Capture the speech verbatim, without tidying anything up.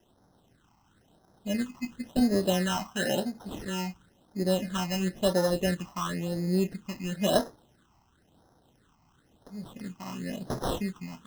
And it's just a finger gun, not whole, because now you don't have any trouble identifying where you need to put your hip. I'm just going to find this. She's not.